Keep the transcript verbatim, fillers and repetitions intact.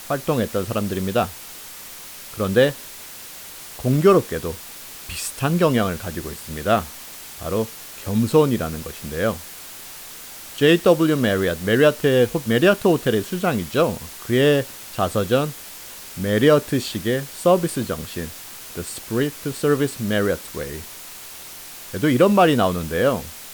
활동했던 사람들입니다. 그런데 공교롭게도 비슷한 경향을 가지고 있습니다. 바로 겸손이라는 것인데요. 제이 더블유 메리엇, 메리어트의, 메리어트 호텔의 수장이죠. 그의 자서전 메리어트식의 서비스 정신, The Spirit to Service Marriott Way 에도 이런 말이 나오는데요.